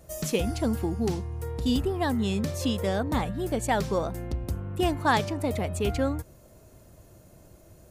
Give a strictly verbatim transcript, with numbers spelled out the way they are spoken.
全程服务，一定让您取得满意的效果。电话正在转接中。